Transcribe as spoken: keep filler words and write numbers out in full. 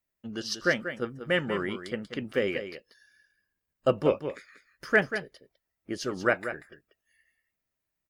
The strength of memory can convey it. A book printed is a record.